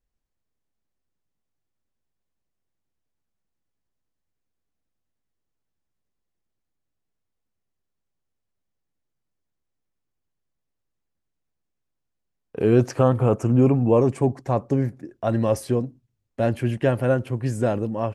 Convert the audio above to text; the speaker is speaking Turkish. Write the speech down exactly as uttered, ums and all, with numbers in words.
Evet kanka hatırlıyorum. Bu arada çok tatlı bir animasyon. Ben çocukken falan çok izlerdim. Ah